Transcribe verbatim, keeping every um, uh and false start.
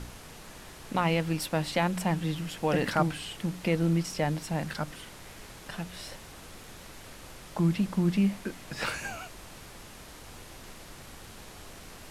Nej, jeg ville spørge stjernetegn, fordi du spurgte, du, du gættede mit stjernetegn. Krebs. Krebs. Goody, goody.